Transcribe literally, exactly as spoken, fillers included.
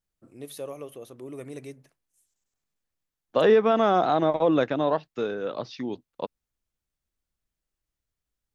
نفسي اروح الاقصر واسوان، بيقولوا جميله جدا. طيب انا انا اقول لك، انا رحت اسيوط.